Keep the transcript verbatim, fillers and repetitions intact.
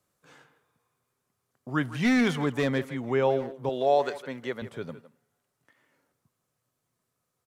reviews with them, if you will, the law that's been given to them.